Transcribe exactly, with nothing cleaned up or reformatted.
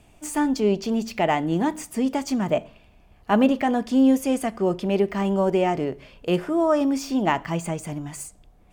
さんじゅういちにちからにがつついたちまで、アメリカの金融政策を決める会合である エフオーエムシー が開催されます。